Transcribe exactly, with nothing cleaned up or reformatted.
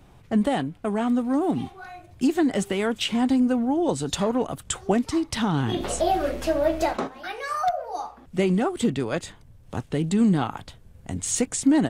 and then around the room, even as they are chanting the rules a total of twenty times. They know to do it, but they do not. And six minutes